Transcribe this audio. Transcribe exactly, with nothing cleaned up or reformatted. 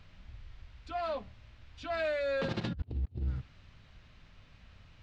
two, three.